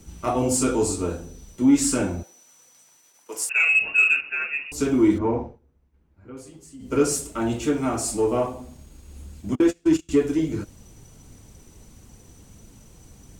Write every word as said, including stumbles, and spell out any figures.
A on se ozve. Tu jsem. Odsleduj ho, hrozící prst a ničerná slova, budeš-li štědrý k